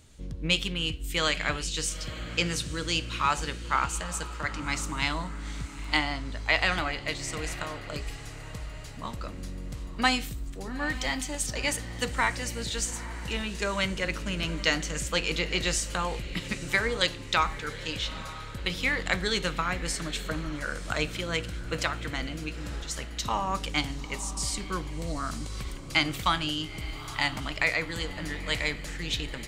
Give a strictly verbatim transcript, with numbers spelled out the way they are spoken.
making me feel like I was just in this really positive process of correcting my smile. And I, I don't know, I, I just always felt like welcome. My former dentist, I guess the practice was just, you know, you go in, get a cleaning dentist. Like it, it just felt very like doctor-patient. But here, I really, the vibe is so much friendlier. I feel like with Doctor Menon, we can just like talk, and it's super warm and funny. And I'm like, I, I really under, like, I appreciate the